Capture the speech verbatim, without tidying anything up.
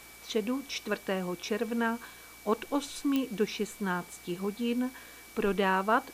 středu čtvrtého června od osmi do šestnácti hodin prodávat